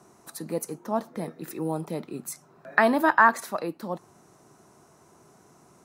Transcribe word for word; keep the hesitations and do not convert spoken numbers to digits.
to get a third term if he wanted it. I never asked for a third